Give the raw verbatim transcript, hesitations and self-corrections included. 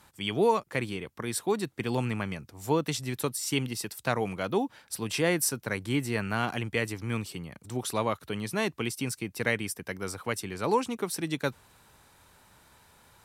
В его карьере происходит переломный момент. В тысяча девятьсот семьдесят втором году случается трагедия на Олимпиаде в Мюнхене. В двух словах, кто не знает, палестинские террористы тогда захватили заложников, среди которых